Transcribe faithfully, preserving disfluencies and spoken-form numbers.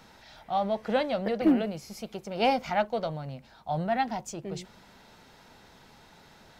어, 뭐 그런 염려도 물론 있을 수 있겠지만 예, 달았꽃 어머니. 엄마랑 같이 있고 싶